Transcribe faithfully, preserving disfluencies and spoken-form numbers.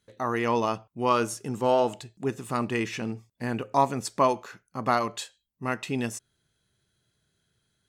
Arriola was involved with the foundation and often spoke about Martinez.